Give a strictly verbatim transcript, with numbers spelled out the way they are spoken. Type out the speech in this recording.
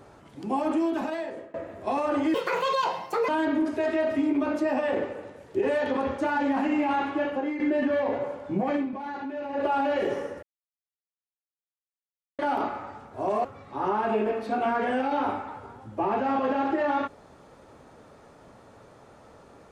मौजूद है और ये गुट्टे के तीन बच्चे हैं। एक बच्चा यहीं आपके करीब में जो मोइनबाग में रहता है और आज इलेक्शन आ गया, बाजा बजाते आप